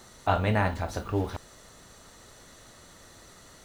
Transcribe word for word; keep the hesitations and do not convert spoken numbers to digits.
เอ่อไม่นานครับสักครู่ครับ